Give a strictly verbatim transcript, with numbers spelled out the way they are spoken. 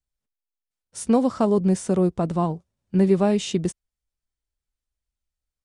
Снова холодный сырой подвал, навевающий беспокойство.